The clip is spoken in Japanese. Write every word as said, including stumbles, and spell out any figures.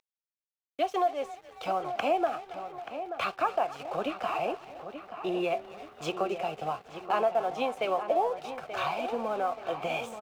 吉野です。今日のテーマ、たかが自己理解？いいえ、自己理解とはあなたの人生を大きく変えるものです。